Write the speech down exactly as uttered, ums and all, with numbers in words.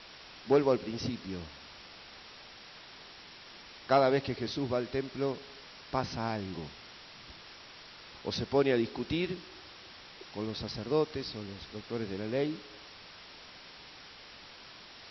Vuelvo al principio. Cada vez que Jesús va al templo pasa algo. O se pone a discutir con los sacerdotes o los doctores de la ley,